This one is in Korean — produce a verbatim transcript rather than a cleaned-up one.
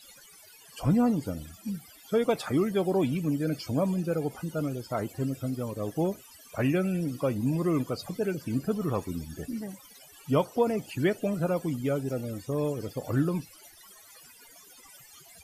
전혀 아니잖아요. 음. 저희가 자율적으로 이 문제는 중한 문제라고 판단을 해서 아이템을 선정을 하고 관련과 인물을 그러니까 섭외를 해서 인터뷰를 하고 있는데 네. 여권의 기획공사라고 이야기를 하면서 그래서 언론